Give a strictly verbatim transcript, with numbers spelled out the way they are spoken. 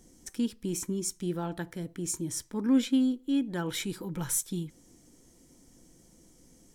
písní zpíval také písně z Podluží i dalších oblastí.